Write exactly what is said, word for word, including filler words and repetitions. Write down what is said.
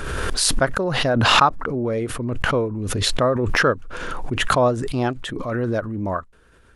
Specklehead hopped away from a toad with a startled chirp, which caused Ant to utter that remark.